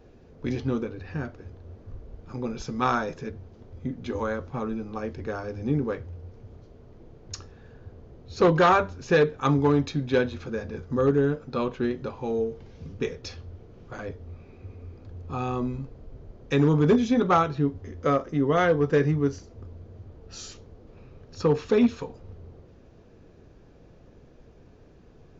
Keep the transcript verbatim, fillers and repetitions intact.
We just know that it happened. I'm going to surmise that Joab probably didn't like the guys. And anyway, so God said, I'm going to judge you for that. There's murder, adultery, the whole bit, right? Um, and what was interesting about uh, Uriah was that he was so faithful.